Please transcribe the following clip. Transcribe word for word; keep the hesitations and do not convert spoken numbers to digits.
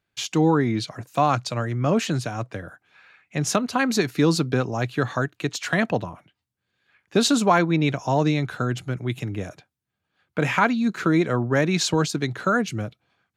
stories, our thoughts, and our emotions out there. And sometimes it feels a bit like your heart gets trampled on. This is why we need all the encouragement we can get. But how do you create a ready source of encouragement